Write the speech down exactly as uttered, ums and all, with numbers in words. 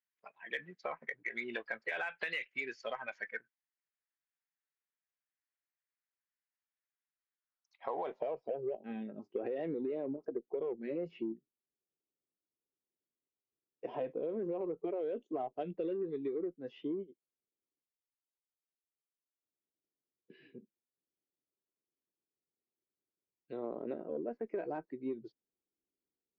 فالحاجات دي بصراحة كانت جميلة، وكان في ألعاب تانية كتير الصراحة أنا فاكرها. هو الفاول خلاص بقى، اصل هيعمل ايه؟ واخد الكرة وماشي، هيتقمص واخد الكرة ويطلع، فانت لازم اللي يقوله تمشيه. اه انا والله فاكر العاب كتير بس.